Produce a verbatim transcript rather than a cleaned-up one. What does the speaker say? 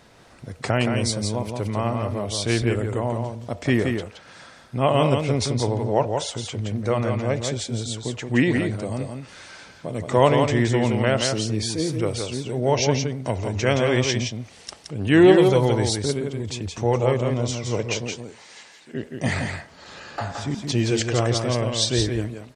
The kindness and love to man of our Saviour the God appeared, not on the principle of works which had been done in righteousness which we had done, but according to his own mercy he saved us through the washing of regeneration, the renewal of the Holy Spirit which he poured out on us richly. Through Jesus Christ our Saviour.